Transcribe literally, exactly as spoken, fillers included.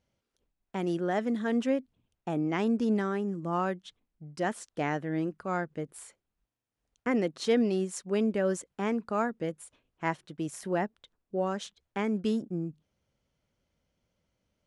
and eleven hundred ninety-nine large dust-gathering carpets. And the chimneys, windows, and carpets have to be swept, washed, and beaten.